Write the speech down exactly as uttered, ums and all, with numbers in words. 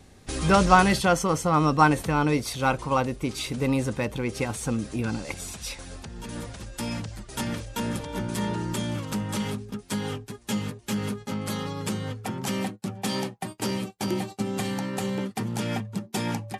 Do dvanaest časova sa vama Bane Stevanović, Žarko Vladetić, Deniza Petrović, ja sam Ivana Vesić.